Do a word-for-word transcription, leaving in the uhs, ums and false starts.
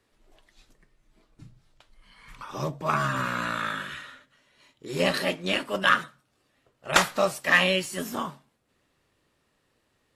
Опа! Ехать некуда. Ростовское СИЗО.